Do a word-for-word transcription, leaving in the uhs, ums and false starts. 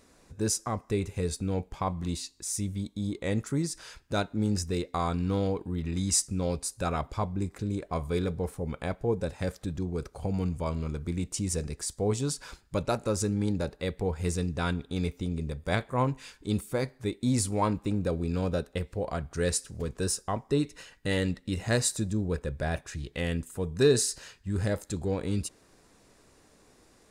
This update has no published C V E entries. That means there are no released notes that are publicly available from Apple that have to do with common vulnerabilities and exposures. But that doesn't mean that Apple hasn't done anything in the background. In fact, there is one thing that we know that Apple addressed with this update, and it has to do with the battery. And for this, you have to go into